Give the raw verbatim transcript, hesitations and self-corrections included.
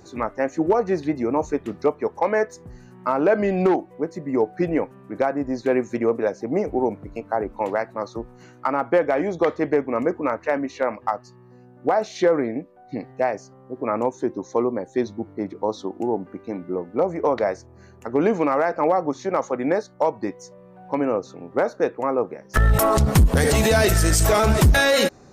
to my time. If you watch this video, don't forget to drop your comments and let me know what will be your opinion regarding this very video. Be like say me Urom picking carry con right now. So and I beg I use God to beg una make una try me share them at while sharing. Hmm, guys, make una not forget to follow my Facebook page also, Urom Picking Blog. Love you all, guys. I go leave una right and we'll go see you now for the next update coming out soon. Respect, one love, guys. Nigeria is a scam. Hey.